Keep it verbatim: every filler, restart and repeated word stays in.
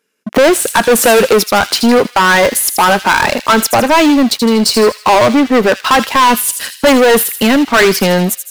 This episode is brought to you by Spotify. On Spotify, you can tune into all of your favorite podcasts, playlists, and party tunes